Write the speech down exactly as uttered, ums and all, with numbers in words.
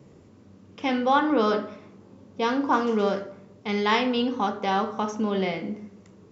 Camborne Road Yung Kuang Road and Lai Ming Hotel Cosmoland